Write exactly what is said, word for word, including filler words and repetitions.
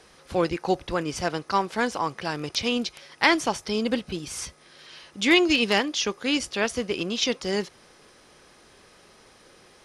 for the COP twenty-seven Conference on Climate Change and Sustainable Peace. During the event, Shukri stressed the initiative